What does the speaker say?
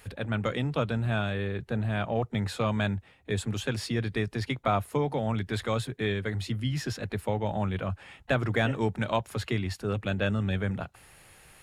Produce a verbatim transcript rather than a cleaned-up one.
at man bør ændre den her, øh, den her ordning, så man, øh, som du selv siger, det, det, det skal ikke bare foregå ordentligt, det skal også øh, hvad kan man sige, vises, at det foregår ordentligt, og der vil du gerne ja. åbne op forskellige steder, blandt andet med hvem der